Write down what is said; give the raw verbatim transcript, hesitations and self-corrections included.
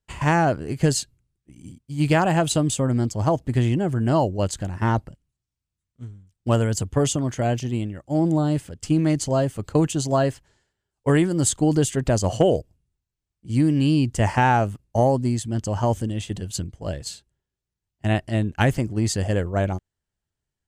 have, because you got to have some sort of mental health, because you never know what's going to happen. Mm-hmm. Whether it's a personal tragedy in your own life, a teammate's life, a coach's life, or even the school district as a whole, you need to have all these mental health initiatives in place. And I, and I think Lisa hit it right on.